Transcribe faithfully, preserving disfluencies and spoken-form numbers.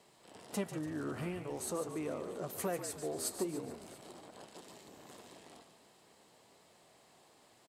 temper your handle so it'll be a, a flexible steel.